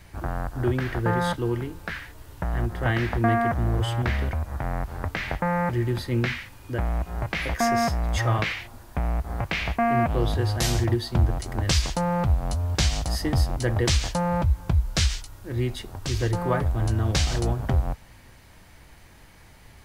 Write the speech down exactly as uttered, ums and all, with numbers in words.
doing it very slowly. I'm trying to make it more smoother, reducing the excess chalk. In the process, I am reducing the thickness. Since the depth reach is the required one, now I want to